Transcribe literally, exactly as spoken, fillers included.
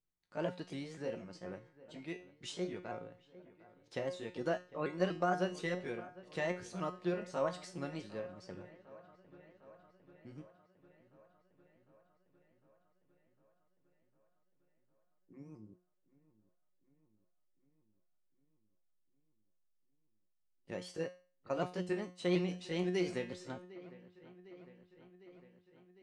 Call of Duty izlerim mesela. Çünkü bir şey yok abi. Hikayesi yok. Ya da oyunların bazen şey yapıyorum. Hikaye kısmını atlıyorum, savaş kısımlarını izliyorum mesela. Hı hı. Hmm. Ya işte Call of Duty'nin şeyini, şeyini de izleyebilirsin abi.